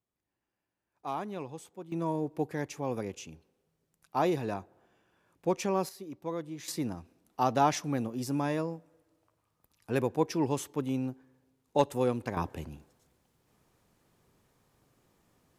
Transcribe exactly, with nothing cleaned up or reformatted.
A anjel Hospodinov pokračoval v reči. Aj hľa, počala si i porodíš syna a dáš mu meno Izmael, lebo počul Hospodin o tvojom trápení.